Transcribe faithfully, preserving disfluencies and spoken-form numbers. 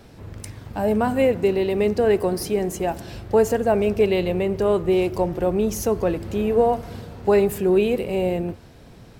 Además de, del elemento de conciencia, puede ser también que el elemento de compromiso colectivo puede influir en